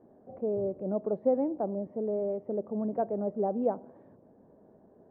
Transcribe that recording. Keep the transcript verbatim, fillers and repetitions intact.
que, que no proceden, también se, le, se les comunica que no es la vía